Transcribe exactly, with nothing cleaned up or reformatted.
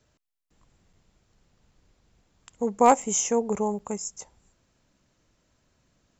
убавь еще громкость